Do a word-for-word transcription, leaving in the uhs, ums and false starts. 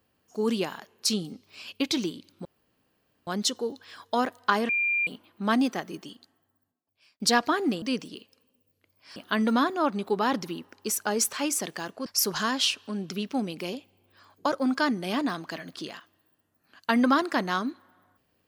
Korea, चीन, Italy मंच को और आयरलैंड ने मान्यता दे दी। जापान ने दे दिए। अंडमान और निकोबार द्वीप इस अस्थायी सरकार को सुभाष उन द्वीपों में गए और उनका नया नामकरण किया। अंडमान का नाम